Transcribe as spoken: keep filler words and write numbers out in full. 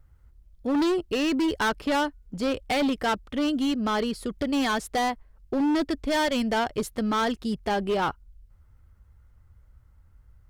उ'नें एह् बी आखेआ जे हेलीकाप्टरें गी मारी सुट्टने आस्तै उन्नत थेहारें दा इस्तेमाल कीता गेआ।